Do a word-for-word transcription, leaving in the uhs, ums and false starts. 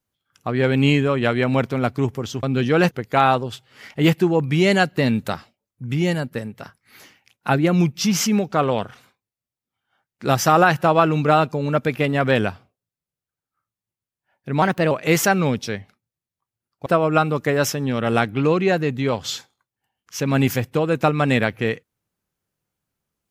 había venido y había muerto en la cruz por sus... Cuando yo les pecados, ella estuvo bien atenta, bien atenta. Había muchísimo calor. La sala estaba alumbrada con una pequeña vela. Hermanas, pero esa noche, cuando estaba hablando aquella señora, la gloria de Dios se manifestó de tal manera que